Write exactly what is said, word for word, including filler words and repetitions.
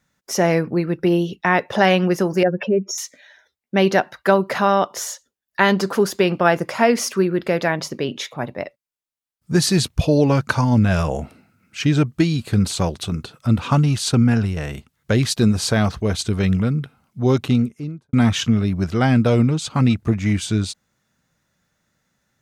So we would be out playing with all the other kids, made up go-karts. And of course, being by the coast, we would go down to the beach quite a bit. This is Paula Carnell. She's a bee consultant and honey sommelier based in the southwest of England, working internationally with landowners, honey producers.